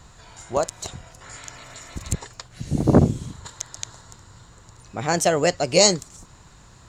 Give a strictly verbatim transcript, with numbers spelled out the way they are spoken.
What? My hands are wet again.